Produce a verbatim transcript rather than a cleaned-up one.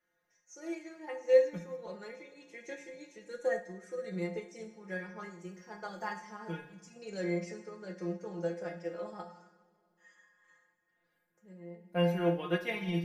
所以就感觉就是我们是一直就是一直都在读书里面被禁锢着，然后已经看到大家对，经历了人生中的种种的转折了。对。但是我的建议